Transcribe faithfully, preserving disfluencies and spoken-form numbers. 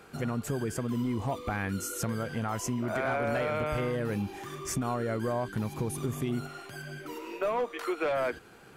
Been on tour with some of the new hot bands. Some of the, you know, I've seen you do that with Late of the Pier and Scenario Rock, and of course Uffie. No, because uh,